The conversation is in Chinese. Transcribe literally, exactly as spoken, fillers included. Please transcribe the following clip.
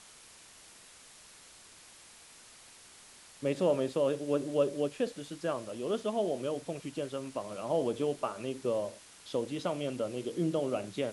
没错，没错，我我我确实是这样的。有的时候我没有空去健身房，然后我就把那个手机上面的那个运动软件